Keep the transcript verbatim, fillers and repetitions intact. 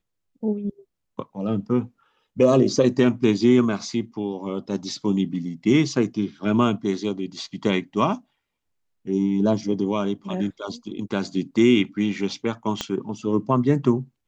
Oui, Voilà un peu. Ben allez, ça a été un plaisir. Merci pour euh, ta disponibilité. Ça a été vraiment un plaisir de discuter avec toi. Et là, je vais devoir aller prendre une merci. tasse de, une tasse de thé et puis j'espère qu'on se, on se reprend bientôt.